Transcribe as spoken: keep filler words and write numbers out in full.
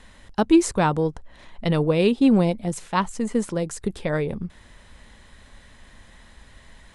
Up he scrabbled, and away he went as fast as his legs could carry him.